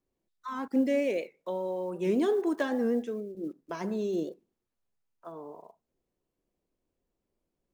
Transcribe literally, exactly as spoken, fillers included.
아 근데 어 예년보다는 좀 많이 어